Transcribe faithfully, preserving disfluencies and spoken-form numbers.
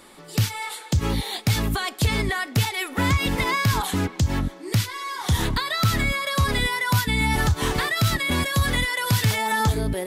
If I cannot get it right now, I don't want it, I don't want it, I don't want it, I don't want it, I don't want it, I don't want it, I don't want it, I don't want it.